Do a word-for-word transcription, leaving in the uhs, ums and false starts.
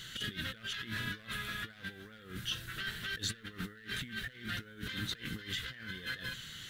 to the dusty, rough gravel roads, as there were very few paved roads in Saint Mary's County at that time.